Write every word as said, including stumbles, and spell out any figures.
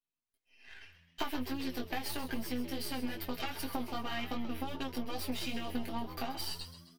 Af en toe zit er best ook een zin tussen met wat achtergrondlawaai van bijvoorbeeld een wasmachine of een droogkast.